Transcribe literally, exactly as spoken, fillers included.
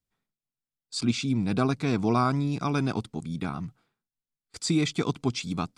Slyším nedaleké volání, ale neodpovídám. Chci ještě odpočívat.